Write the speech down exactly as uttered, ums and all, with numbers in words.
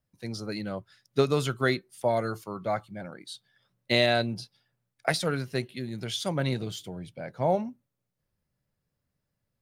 things that, you know, th those are great fodder for documentaries. And I started to think, you know, there's so many of those stories back home.